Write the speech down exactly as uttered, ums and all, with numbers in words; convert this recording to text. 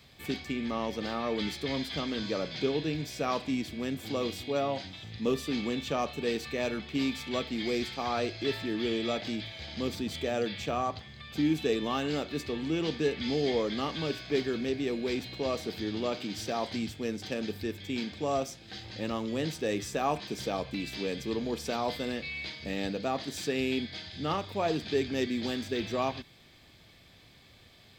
fifteen miles an hour when the storm's coming. We've got a building southeast wind flow swell. Mostly wind chop today, scattered peaks, lucky waist high if you're really lucky. Mostly scattered chop. Tuesday lining up just a little bit more, not much bigger, maybe a waist plus if you're lucky. Southeast winds ten to fifteen plus. And on Wednesday, south to southeast winds, a little more south in it, and about the same, not quite as big maybe Wednesday drop.